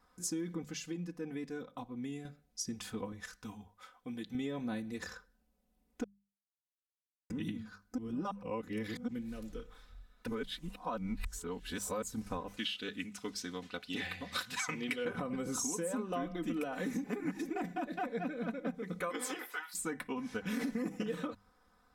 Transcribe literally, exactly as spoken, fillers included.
Züge und verschwinden dann wieder, aber wir sind für euch da. Und mit mir meine ich ich, du Lager miteinander. Du hast an. So, das ist das sympathischste Intro gewesen, das wir, glaube ich, je gemacht haben. Wir haben es sehr lange überlegt. Ganze fünf Sekunden. Ja.